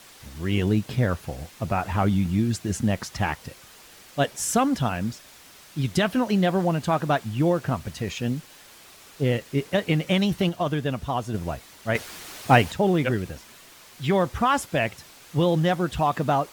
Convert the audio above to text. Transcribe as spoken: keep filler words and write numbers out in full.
really careful about how you use this next tactic. But sometimes you definitely never want to talk about your competition in, in anything other than a positive light, right? I totally agree yep. with this. Your prospect will never talk about